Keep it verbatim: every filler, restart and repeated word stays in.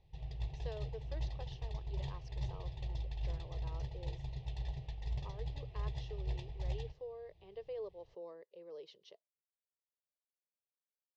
So the first question I want you to ask yourself and journal about is, are you actually ready for and available for a relationship?